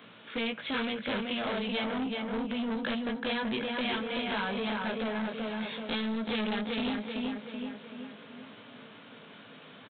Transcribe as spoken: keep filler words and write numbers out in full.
Fake शामिल करके oregano वो भी यूज कर सकते हैं आप। इस पे आपने डाल दिया था थोड़ा सा मुझे इलायची